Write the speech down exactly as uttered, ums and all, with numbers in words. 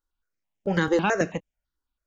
Una vegada fet